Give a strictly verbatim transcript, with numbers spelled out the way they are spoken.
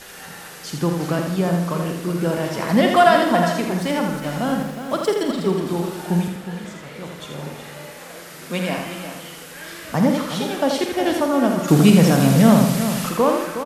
지도부가 이 안건을 의결하지 않을 거라는 관측이 우세합니다만 어쨌든 지도부도 고민할 수밖에 없죠. 왜냐? 만약 혁신위가 실패를 선언하고 조기 해산하면 그건